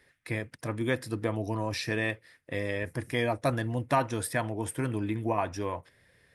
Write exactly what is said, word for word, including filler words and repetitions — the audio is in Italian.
che tra virgolette dobbiamo conoscere, eh, perché in realtà nel montaggio stiamo costruendo un linguaggio